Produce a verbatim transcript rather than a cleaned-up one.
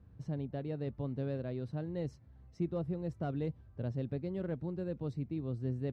sanitaria de Pontevedra y Osalnés. Situación estable tras el pequeño repunte de positivos desde